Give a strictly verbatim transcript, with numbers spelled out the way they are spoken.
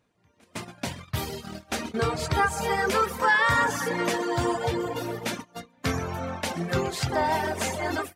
Não está sendo fácil. Não está sendo fácil.